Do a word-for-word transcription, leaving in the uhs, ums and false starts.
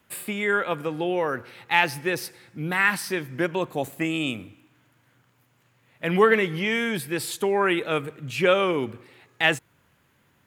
fear of the Lord as this massive biblical theme. And we're going to use this story of Job as